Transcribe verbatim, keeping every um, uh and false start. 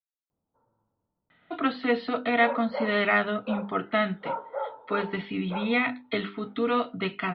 Este proceso era considerado importante, pues decidiría el futuro de cada